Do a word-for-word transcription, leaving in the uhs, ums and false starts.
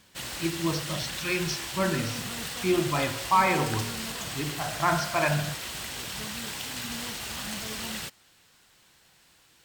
It was a strange furnace filled by firewood with a transparent